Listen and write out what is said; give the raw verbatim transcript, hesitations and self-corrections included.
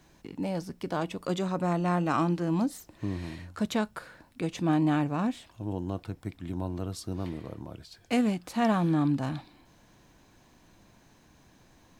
ne yazık ki daha çok acı haberlerle andığımız hı hı. kaçak göçmenler var. Ama onlar tabii pek limanlara sığınamıyorlar maalesef. Evet, her anlamda.